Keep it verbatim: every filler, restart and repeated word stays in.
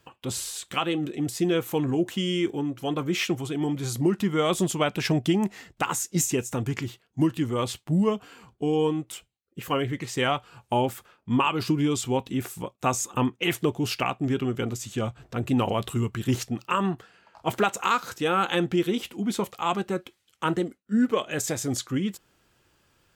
das gerade im, im Sinne von Loki und WandaVision, wo es immer um dieses Multiverse und so weiter schon ging, das ist jetzt dann wirklich Multiverse pur und ich freue mich wirklich sehr auf Marvel Studios What If, das am elften August starten wird und wir werden da sicher dann genauer drüber berichten. Am, auf Platz acht, ja, ein Bericht, Ubisoft arbeitet an dem über Assassin's Creed.